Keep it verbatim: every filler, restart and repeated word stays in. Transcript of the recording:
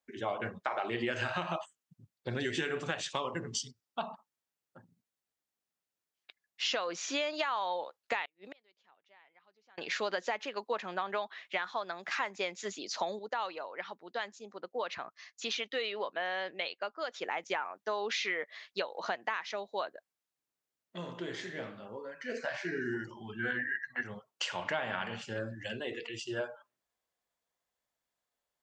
比较这种大大咧咧的，可能有些人不太喜欢我这种性格。首先要敢于面对挑战，然后就像你说的，在这个过程当中，然后能看见自己从无到有，然后不断进步的过程，其实对于我们每个个体来讲都是有很大收获的。嗯，对，是这样的，我感觉这才是我觉得这种挑战呀，这些人类的这些